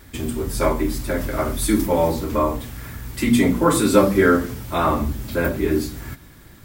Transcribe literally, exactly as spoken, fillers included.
with Southeast Tech out of Sioux Falls about teaching courses up here um, that is